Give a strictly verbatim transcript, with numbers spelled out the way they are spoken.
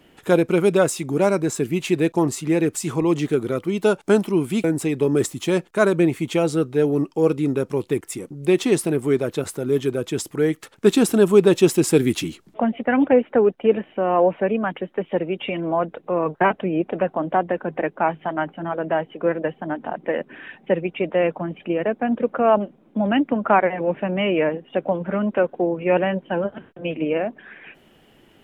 care prevede asigurarea de servicii de consiliere psihologică gratuită pentru violenței domestice care beneficiază de un ordin de protecție. De ce este nevoie de această lege, de acest proiect? De ce este nevoie de aceste servicii? Considerăm că este util să oferim aceste servicii în mod uh, gratuit, decontat de către Casa Națională de Asigurări de Sănătate, servicii de consiliere, pentru că în momentul în care o femeie se confruntă cu violență în familie,